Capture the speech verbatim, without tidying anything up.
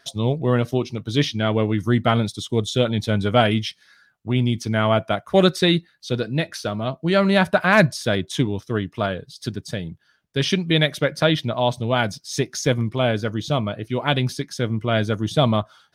Arsenal, we're in a fortunate position now where we've rebalanced the squad, certainly in terms of age. We need to now add that quality so that next summer we only have to add, say, two or three players to the team. There shouldn't be an expectation that Arsenal adds six, seven players every summer. If you're adding six, seven players every summer,